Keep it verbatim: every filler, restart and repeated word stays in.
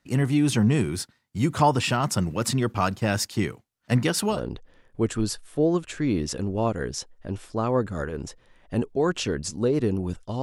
Interviews or news, you call the shots on what's in your podcast queue. And guess what? Which was full of trees and waters and flower gardens and orchards laden with all